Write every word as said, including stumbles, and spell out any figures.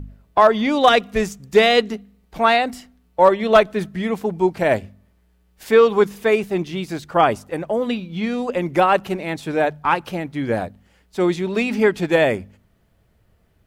Are you like this dead plant, or are you like this beautiful bouquet filled with faith in Jesus Christ? And only you and God can answer that. I can't do that. So as you leave here today,